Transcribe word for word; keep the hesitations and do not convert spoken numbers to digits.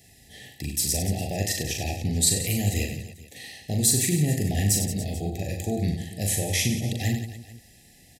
Die Zusammenarbeit der Staaten müsse enger werden. Man müsse viel mehr gemeinsam in Europa erproben, erforschen und ein